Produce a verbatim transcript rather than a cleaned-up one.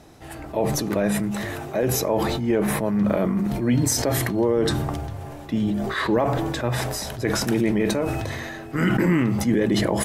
aufzugreifen, als auch hier von ähm, Green Stuffed World die Shrub Tufts sechs Millimeter. Die werde ich auch